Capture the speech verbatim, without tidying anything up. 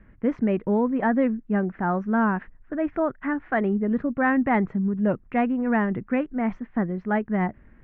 This made all the other young fowls laugh, for they thought how funny the little brown bantam would look dragging around a great mass of feathers like that.